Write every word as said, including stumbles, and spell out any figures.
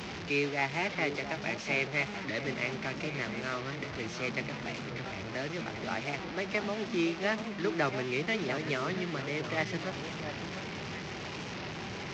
kêu ra hát ha cho các bạn xem ha, để mình ăn coi cái nào ngon á, để mình share cho các bạn, các bạn đến các bạn gọi ha. Mấy cái món chiên á, lúc đầu mình nghĩ nó nhỏ nhỏ nhưng mà đem ra sao nó